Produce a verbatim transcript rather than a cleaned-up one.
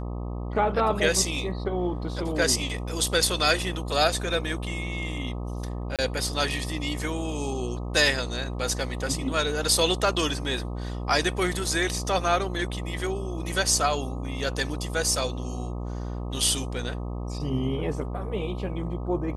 Cada é porque, assim, tinha seu, seu... É porque assim, os personagens do clássico era meio que é, personagens de nível terra, né? Basicamente assim, não era, era só lutadores mesmo. Aí depois dos eles se tornaram meio que nível universal e até multiversal no, no Super, né? Sim, exatamente, o nível de poder